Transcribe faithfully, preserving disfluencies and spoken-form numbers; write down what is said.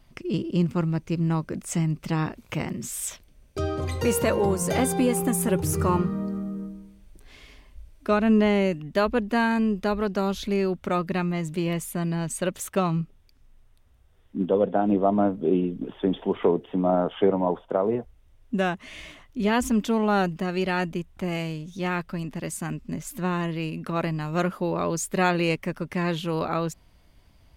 i informativnog centra Kens. Vi ste uz S B S na srpskom. Gorane, dobar dan, dobrodošli u program S B S-a na srpskom. Dobar dan i vama i svim slušalcima širom Australije. Da, ja sam čula da vi radite jako interesantne stvari gore na vrhu Australije, kako kažu Australije.